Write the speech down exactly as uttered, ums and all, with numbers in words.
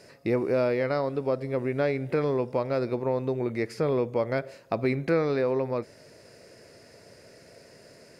ஏன்னா வந்து பார்த்திங்க அப்படின்னா இன்டர்னல் வைப்பாங்க, அதுக்கப்புறம் வந்து உங்களுக்கு எக்ஸ்டர்னல் வைப்பாங்க. அப்போ இன்டர்னல் எவ்வளோ மார்க்